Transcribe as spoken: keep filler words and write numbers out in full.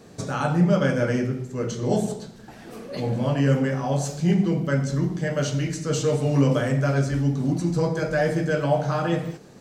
Da nicht mehr, weil der Redfurt schläft. Und wenn ich einmal auskomme und beim Zurückkommen schmeckst du schon voll. Aber einer, der sich wo geruzelt hat, der Teufel, der Langhaare,